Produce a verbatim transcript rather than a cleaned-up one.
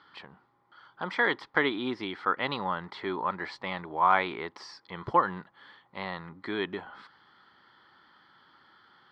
I'm sure it's pretty easy for anyone to understand why it's important and good